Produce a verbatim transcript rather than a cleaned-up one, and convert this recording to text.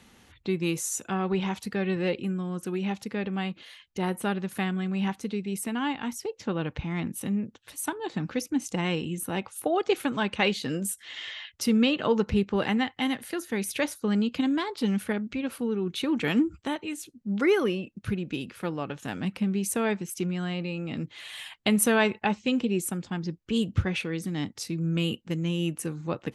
do this. Uh, we have to go to the in-laws, or we have to go to my dad's side of the family, and we have to do this. And I, I speak to a lot of parents, and for some of them, Christmas Day is like four different locations to meet all the people, and that, and it feels very stressful. And you can imagine for our beautiful little children, that is really pretty big for a lot of them. It can be so overstimulating. And, and so I, I think it is sometimes a big pressure, isn't it, to meet the needs of what the